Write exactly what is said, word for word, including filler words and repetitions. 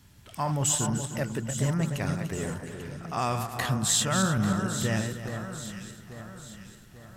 almost an epidemic out there of concern that